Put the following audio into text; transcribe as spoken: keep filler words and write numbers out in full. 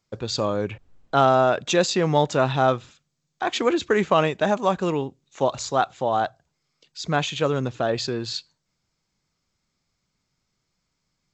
episode, uh, Jesse and Walter have actually, what is pretty funny, they have like a little fight, slap fight, smash each other in the faces.